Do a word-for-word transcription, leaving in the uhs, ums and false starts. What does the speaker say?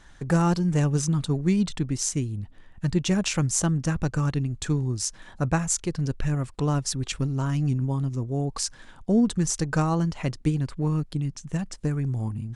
The garden there was not a weed to be seen, and to judge from some dapper gardening tools, a basket and a pair of gloves which were lying in one of the walks, old Mister Garland had been at work in it that very morning.